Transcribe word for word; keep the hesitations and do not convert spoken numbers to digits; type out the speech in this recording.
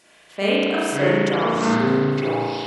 Fate of Saint John.